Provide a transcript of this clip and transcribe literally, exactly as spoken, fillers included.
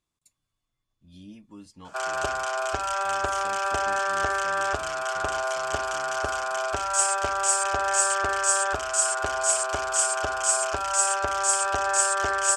Yi was not blind, and subsequently studied